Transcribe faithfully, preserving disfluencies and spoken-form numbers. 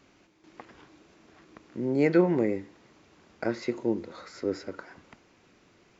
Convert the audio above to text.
Не думай о секундах свысока.